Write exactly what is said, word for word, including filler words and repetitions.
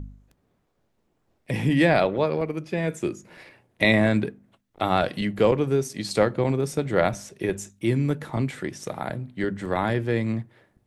Yeah, what what are the chances? And uh, you go to this, you start going to this address. It's in the countryside. You're driving.